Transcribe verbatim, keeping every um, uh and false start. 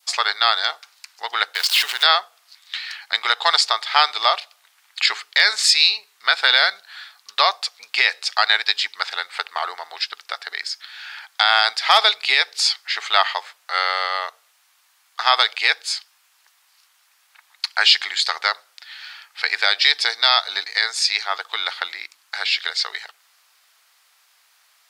اصلا هنا واقول لك بيست. شوف هنا نقول لك كونستانت هاندلر، شوف ان سي مثلا دوت جيت، انا اريد اجيب مثلا فد معلومه موجوده بالداتابيز، and هذا الجيت شوف لاحظ آه هذا الجيت هالشكل يستخدم. فاذا جيت هنا للان سي هذا كله خليه هالشكل اسويها.